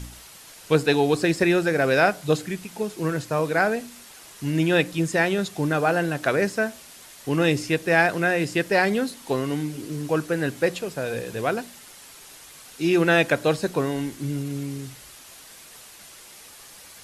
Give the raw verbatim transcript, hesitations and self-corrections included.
Pues digo, hubo seis heridos de gravedad, dos críticos, uno en estado grave, un niño de quince años con una bala en la cabeza, uno de diecisiete, una de diecisiete años con un, un golpe en el pecho, o sea, de, de bala, y una de catorce con un, un